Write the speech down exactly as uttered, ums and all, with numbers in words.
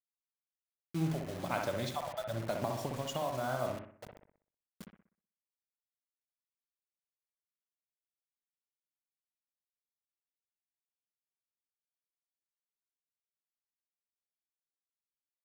ซึ่งผมผมอาจจะไม่ชอบแต่แต่บางคนเขาชอบนะแบบ